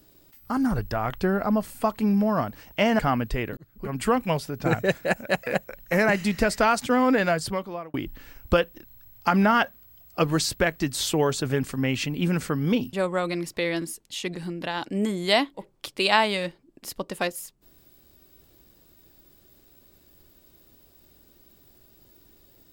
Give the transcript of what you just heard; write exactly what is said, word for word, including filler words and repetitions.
I'm not a doctor. I'm a fucking moron. And a commentator. I'm drunk most of the time. And I do testosterone and I smoke a lot of weed. But I'm not a respected source of information, even for me. Joe Rogan Experience tjugohundranio. Och det är ju Spotifys...